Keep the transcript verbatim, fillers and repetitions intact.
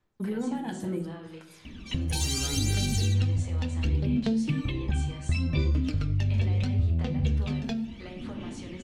Ocasiones saludables se basan en hechos y evidencias. En la era digital actual, la información es